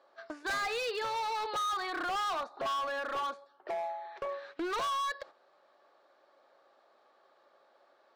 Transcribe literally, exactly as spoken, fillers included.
за ее малый рост, малый рост. Но